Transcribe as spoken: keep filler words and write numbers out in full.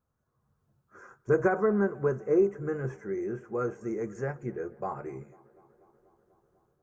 The government with eight ministries was the executive body.